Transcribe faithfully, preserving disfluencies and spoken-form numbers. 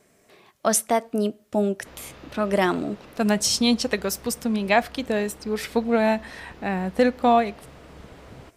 Ostatni punkt programu. To naciśnięcie tego spustu migawki to jest już w ogóle e, tylko jak